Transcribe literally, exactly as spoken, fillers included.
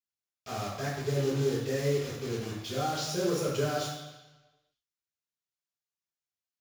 Uh, back again with me today is going to be Josh. Say what's up, Josh.